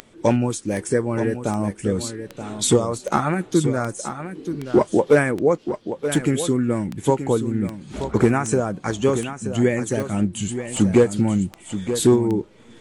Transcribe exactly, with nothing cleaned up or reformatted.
almost like seven hundred thousand plus. So I was, and I told him that, what, what, like, what, what, what took him so long before calling me? Okay, now I said that I just do anything I can do to get money. So